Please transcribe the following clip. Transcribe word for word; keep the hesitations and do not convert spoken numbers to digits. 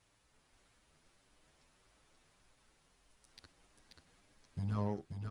You know, you know,